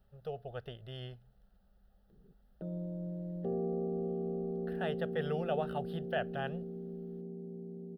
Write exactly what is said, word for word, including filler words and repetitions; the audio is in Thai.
ตัวปกติดีใครจะเป็นรู้แล้วว่าเขาคิดแบบนั้น